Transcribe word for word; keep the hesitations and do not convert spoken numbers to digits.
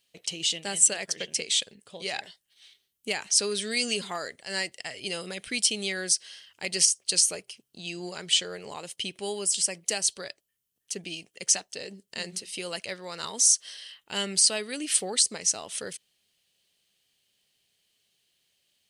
expectation. That's the, the expectation. Culture. Yeah. Yeah. So it was really hard. And I, I, you know, in my preteen years, I just, just like you, I'm sure, and a lot of people, was just like desperate to be accepted and mm-hmm. to feel like everyone else. Um, so I really forced myself for